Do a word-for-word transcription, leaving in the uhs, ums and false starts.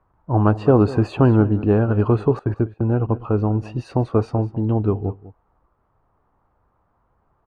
En matière de cession immobilière, les ressources exceptionnelles représentent six cent soixante millions d'euros.